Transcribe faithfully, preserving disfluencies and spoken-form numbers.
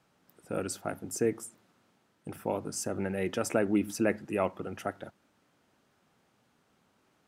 third is five and six, and fourth is seven and eight, just like we've selected the output in Traktor.